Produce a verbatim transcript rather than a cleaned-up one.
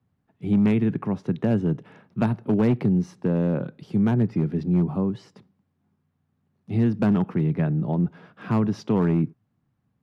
He made it across the desert. That awakens the humanity of his new host. Here's Ben Okri again on how the story